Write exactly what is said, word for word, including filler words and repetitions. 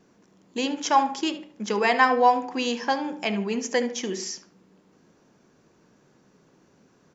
Lim Chong Keat Joanna Wong Quee Heng and Winston Choos